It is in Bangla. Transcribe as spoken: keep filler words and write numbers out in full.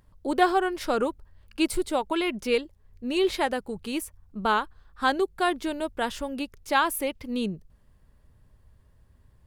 উদাহরণস্বরূপ, কিছু চকোলেট জেল, নীল সাদা কুকিজ বা হানুক্কার জন্য প্রাসঙ্গিক চা সেট নিন।